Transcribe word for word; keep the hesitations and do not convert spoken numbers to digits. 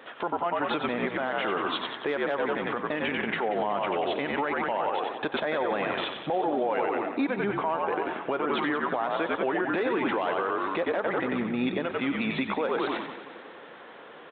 From hundreds of manufacturers, they have everything from engine control modules and brake parts to tail lamps, motor oil, even new carpet. Whether it's for your classic or your daily driver, get everything you need in a few easy clicks.